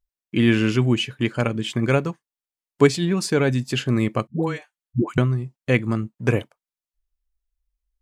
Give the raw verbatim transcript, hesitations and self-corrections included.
или же живущих лихорадочных городов, поселился ради тишины и покоя ученый Эгмонт Дреб.